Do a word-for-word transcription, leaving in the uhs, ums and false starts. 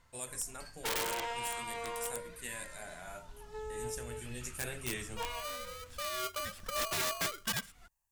coloca assim na ponta. A gente sabe que é a, a, a gente chama de unha de caranguejo.